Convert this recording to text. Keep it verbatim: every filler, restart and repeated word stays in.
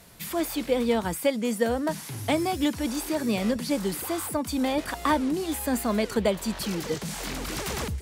fois supérieure à celle des hommes, un aigle peut discerner un objet de seize centimètres à mille cinq cents mètres d'altitude.